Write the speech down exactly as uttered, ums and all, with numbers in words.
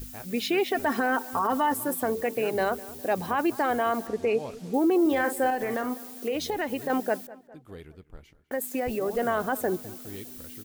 विशेषतः आवाससङ्कटेन प्रभावितानां कृते भूमिन्यास ऋणं क्लेशरहितं कर्तुं योजनाः सन्ति।